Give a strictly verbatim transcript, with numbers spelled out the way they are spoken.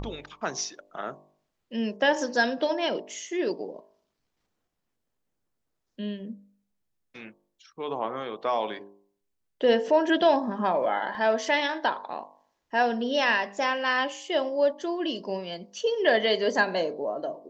洞探险。嗯，但是咱们冬天有去过。嗯嗯，说的好像有道理。对，风之洞很好玩，还有山羊岛，还有尼亚加拉漩涡州立公园，听着这就像美国的。